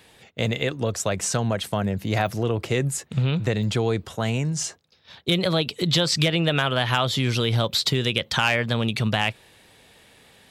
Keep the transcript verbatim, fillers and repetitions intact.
And it looks like so much fun if you have little kids mm-hmm. that enjoy planes. In, like, just getting them out of the house usually helps, too. They get tired. Then when you come back,